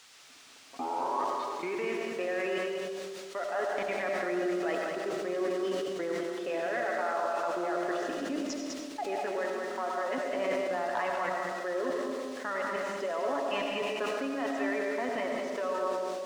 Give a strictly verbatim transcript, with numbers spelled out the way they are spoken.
Students vary. For us introductories, like we really, really care about how we are perceived. It's a work in progress and that I'm working through currently still, and it's something that's very present. So